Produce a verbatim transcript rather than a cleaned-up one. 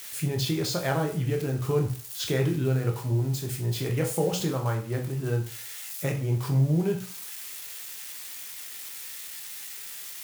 finansieres, så er der i virkeligheden kun skatteyderne eller kommunen til at finansiere det. Jeg forestiller mig i virkeligheden, at i en kommune,